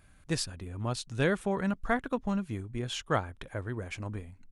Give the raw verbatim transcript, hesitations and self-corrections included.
This idea must therefore, in a practical point of view, be ascribed to every rational being.